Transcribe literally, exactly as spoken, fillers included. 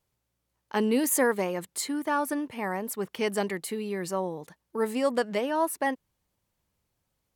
A new survey of two thousand parents with kids under two years old revealed that they all spent